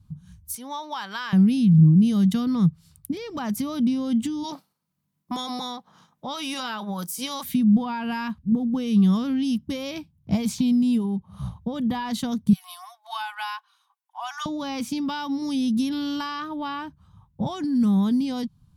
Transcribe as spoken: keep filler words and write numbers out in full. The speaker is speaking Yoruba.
tí wọ́n wà láàrin ìlú ní ọjọ́ náà. Ní ìgbà tí ó di ojú mọ́mọ́, ó yọ àwọ̀ tí ó fi bo ara. Gbogbo èèyàn rí i pé ẹṣin ni o. Ó da aṣọ kìnìún bo ara. Olówó ẹṣin bá mú igi ńlá wá, ó nà án ní ọjọ́